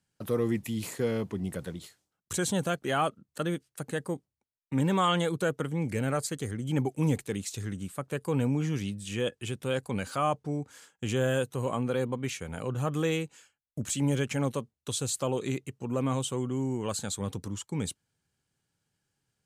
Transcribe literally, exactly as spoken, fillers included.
rovitých podnikatelích. Přesně tak. Já tady tak jako minimálně u té první generace těch lidí, nebo u některých z těch lidí, fakt jako nemůžu říct, že, že to jako nechápu, že toho Andreje Babiše neodhadli. Upřímně řečeno, to, to se stalo i, i podle mého soudu, vlastně jsou na to průzkumy